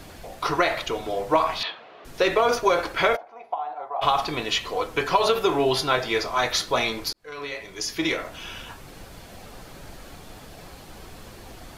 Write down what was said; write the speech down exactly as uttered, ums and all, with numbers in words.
or correct or more right. They both work perfectly fine over a half diminished chord because of the rules and ideas I explained earlier in this video.